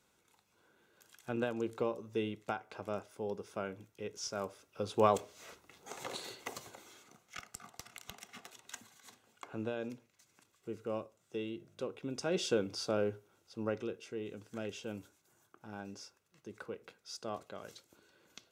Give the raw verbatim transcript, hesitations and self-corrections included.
And then we've got the back cover for the phone itself as well. And then we've got the documentation, so some regulatory information and the quick start guide.